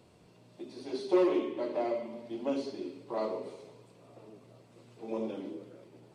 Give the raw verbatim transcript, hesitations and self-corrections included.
It is a story that I'm immensely proud of.